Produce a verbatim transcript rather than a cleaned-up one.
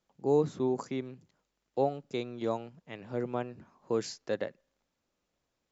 Goh Soo Khim Ong Keng Yong and Herman Hochstadt